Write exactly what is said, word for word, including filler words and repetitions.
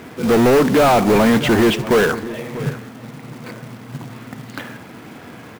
the Lord God will answer his prayer.